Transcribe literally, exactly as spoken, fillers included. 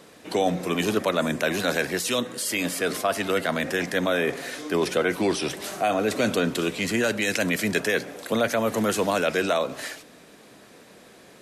Compromisos de parlamentarios en hacer gestión, sin ser fácil, lógicamente, el tema de, de buscar recursos. Además, les cuento, dentro de quince días viene también Findeter. Con la Cámara de Comercio vamos a hablar del lado.